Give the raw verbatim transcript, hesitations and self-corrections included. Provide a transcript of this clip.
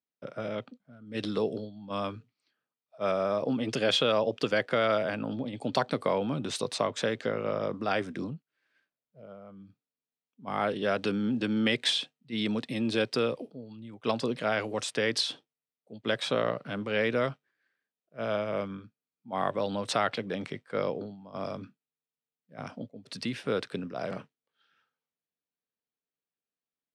eh, middelen om, eh, eh, om interesse op te wekken en om in contact te komen. Dus dat zou ik zeker eh, blijven doen. Ehm, maar ja, de, de mix die je moet inzetten om nieuwe klanten te krijgen wordt steeds complexer en breder. Ehm, maar wel noodzakelijk, denk ik, uh, om, uh, ja, om competitief uh, te kunnen blijven. Ja.